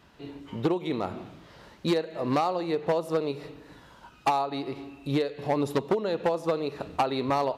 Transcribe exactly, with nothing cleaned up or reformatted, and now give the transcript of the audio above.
drugima. Jer malo je pozvanih, ali je, odnosno puno je pozvanih, ali malo